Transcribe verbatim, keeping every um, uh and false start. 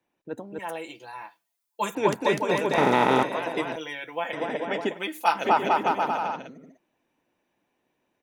แล้วต้องมีอะไรอีกล่ะโอ๊ยตื่นเต้นตื่นเต้นก็จะกินทะเลด้วยไม่คิดไม่ฝัน